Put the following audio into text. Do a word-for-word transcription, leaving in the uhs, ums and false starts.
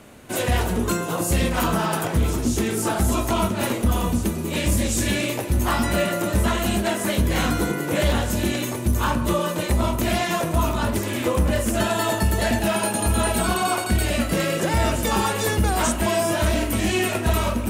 Não se calar, injustiça sufoca irmãos. Insistir, a pretos ainda sem teto. Reagir a toda e qualquer forma de opressão. Legado maior que herdei de meus pais. A crença em vida,